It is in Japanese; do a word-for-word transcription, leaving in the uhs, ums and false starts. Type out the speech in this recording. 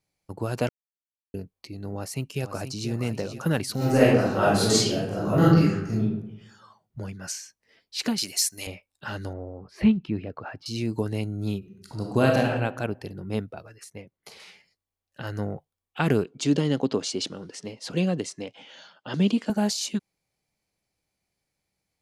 グアダルっていうのはせんきゅうひゃくはちじゅうねんだいはかなり存在感のある組織だったのかなというふうに思います。しかしですね、あの、せんきゅうひゃくはちじゅうごねんに、このグアダラハラカルテルのメンバーがですね、あの、ある重大なことをしてしまうんですね。それがですね、アメリカ合衆